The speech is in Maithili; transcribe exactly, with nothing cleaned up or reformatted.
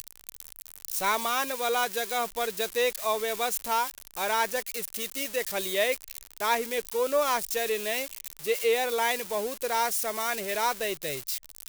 सामानवला जगह पर जतेक अव्यवस्था, अराजक स्थिति देखलियैक ताहिमे कोनो आश्चर्य नहि जे एयरलाइन बहुत रास सामान हेरा दैत अछि।